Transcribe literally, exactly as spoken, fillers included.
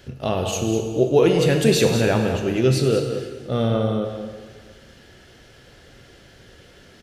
呃书，我我以前最喜欢的两本书，一个是呃。